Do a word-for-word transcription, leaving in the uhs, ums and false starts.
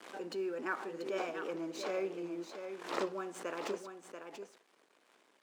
and do an outfit of the day and then show you the ones that I just ones that I just